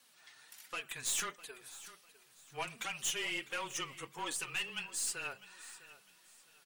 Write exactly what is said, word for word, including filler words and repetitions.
but constructive. One country, Belgium, proposed amendments uh,